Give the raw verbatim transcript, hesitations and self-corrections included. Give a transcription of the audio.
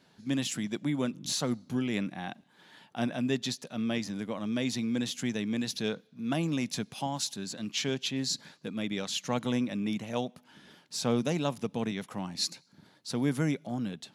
ministry that we weren't so brilliant at. And, and they're just amazing. They've got an amazing ministry. They minister mainly to pastors and churches that maybe are struggling and need help. So they love the body of Christ. So we're very honored